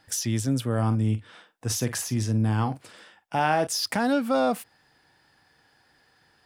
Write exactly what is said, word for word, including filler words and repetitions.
seasons. We're on the, the sixth season now. Uh, it's kind of a